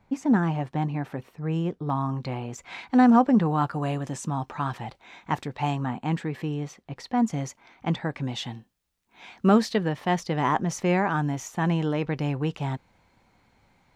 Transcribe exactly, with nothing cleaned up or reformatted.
Lise and I have been here for three long days, and I'm hoping to walk away with a small profit after paying my entry fees, expenses, and her commission. Most of the festive atmosphere on this sunny Labor Day weekend